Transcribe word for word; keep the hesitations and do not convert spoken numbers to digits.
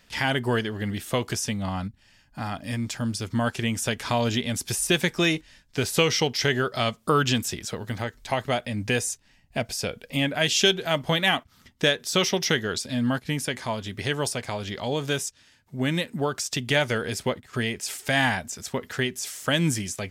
category that we're going to be focusing on uh, in terms of marketing psychology, and specifically the social trigger of urgency. Is what we're going to talk, talk about in this episode. And I should uh, point out that social triggers and marketing psychology, behavioral psychology, all of this, when it works together, is what creates fads. It's what creates frenzies like